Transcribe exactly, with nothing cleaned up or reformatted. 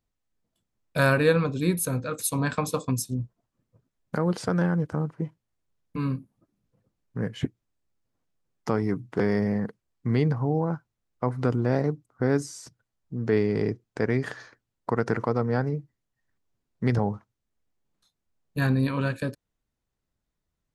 آه ريال مدريد سنة ألف وتسعمية وخمسة وخمسين. أول سنة يعني اتعمل فيها. مم. ماشي. طيب آه، مين هو أفضل لاعب فاز بتاريخ كرة القدم يعني؟ مين هو؟ يعني قولها كده.